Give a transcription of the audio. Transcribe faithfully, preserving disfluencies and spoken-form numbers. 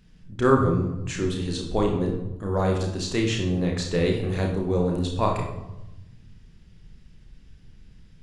Durham, true to his appointment, arrived at the station the next day and had the will in his pocket.